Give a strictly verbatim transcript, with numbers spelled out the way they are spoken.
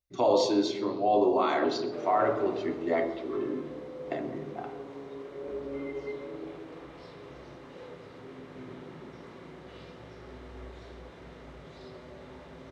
pulses from all the wires, the particle trajectory, and uh,